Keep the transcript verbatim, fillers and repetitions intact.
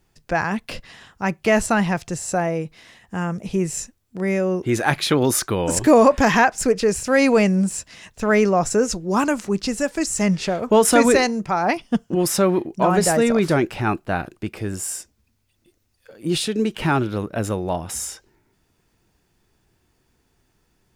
back. I guess I have to say um, his real... His actual score. Score, perhaps, which is three wins, three losses, one of which is a Fusencho. Well, so Fusenpai. Well, so obviously we don't count that because you shouldn't be counted as a loss.